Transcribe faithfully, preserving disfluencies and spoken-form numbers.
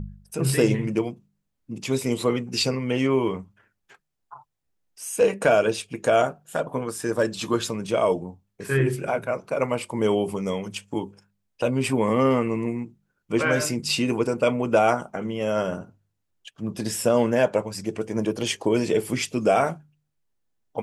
Não sei, me Entendi. deu. Tipo assim, foi me deixando meio. Sei, cara, explicar. Sabe quando você vai desgostando de algo? Eu fui, Sei. falei, ah, cara, não quero mais comer ovo, não. Tipo, tá me enjoando, não vejo mais É, sentido. Vou tentar mudar a minha, tipo, nutrição, né, pra conseguir proteína de outras coisas. Aí fui estudar.